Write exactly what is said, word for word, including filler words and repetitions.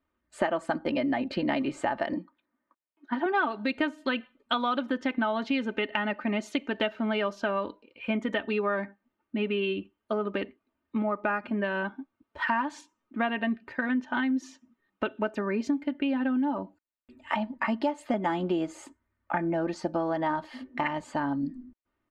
settle something in nineteen ninety-seven? I don't know, because like a lot of the technology is a bit anachronistic, but definitely also hinted that we were maybe a little bit more back in the past rather than current times. But what the reason could be, I don't know. I, I guess the nineties are noticeable enough as um,